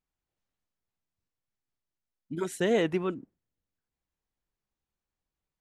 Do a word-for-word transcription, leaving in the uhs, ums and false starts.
No sé, tipo,